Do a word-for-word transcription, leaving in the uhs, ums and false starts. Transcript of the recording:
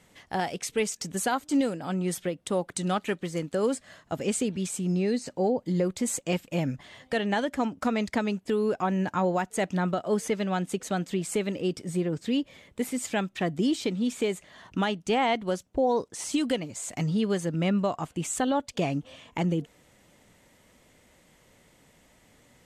uh, expressed this afternoon on Newsbreak Talk do not represent those of S A B C News or Lotus F M. Got another com- comment coming through on our WhatsApp number oh seven one six one three seven eight oh three. This is from Pradesh, and he says, my dad was Paul Suganes, and he was a member of the Salot gang, and they